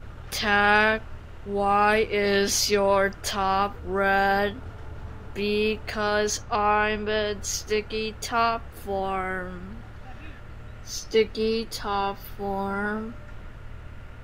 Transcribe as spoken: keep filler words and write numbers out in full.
Tag, why is your top red? Because I'm in sticky top form. Sticky top form.